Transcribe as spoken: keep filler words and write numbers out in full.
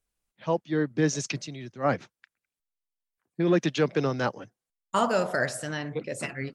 help your business continue to thrive? Who would like to jump in on that one? I'll go first, and then Cassandra, you